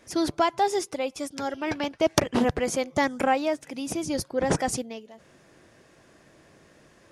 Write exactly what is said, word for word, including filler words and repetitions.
Sus patas estrechas normalmente representan rayas grises y oscuras casi negras.